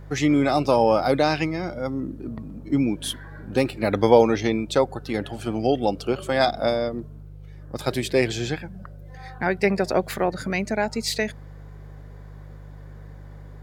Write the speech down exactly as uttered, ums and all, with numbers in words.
We zien nu een aantal uitdagingen. Um, u moet, denk ik, naar de bewoners in het Zeilkwartier en het Hofje van Woldeland terug. Van ja, um, wat gaat u tegen ze zeggen? Nou, ik denk dat ook vooral de gemeenteraad iets tegen